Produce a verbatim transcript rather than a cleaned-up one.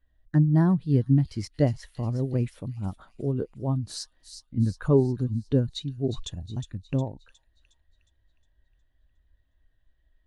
And now he had met his death far away from her, all at once, in the cold and dirty water, like a dog.